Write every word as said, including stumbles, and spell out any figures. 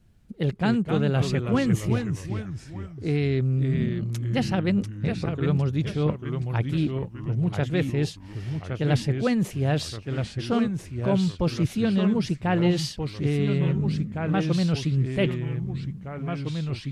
el canto, el canto de la secuencia. De la secuencia. Eh, eh, ya saben, ya saben, porque lo hemos dicho lo aquí dicho, pues muchas aquí, veces, pues muchas que, veces las secuencias que las secuencias son composiciones musicales, composiciones eh, musicales más o menos íntegras, más o menos